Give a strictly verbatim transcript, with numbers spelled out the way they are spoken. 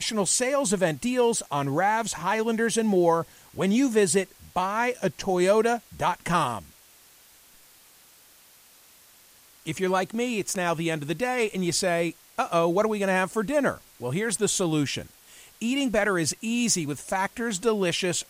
national sales event deals on R A Vs, Highlanders, and more when you visit buy a toyota dot com. If you're like me, it's now the end of the day, and you say, uh-oh, what are we going to have for dinner? Well, here's the solution. Eating better is easy with Factor's delicious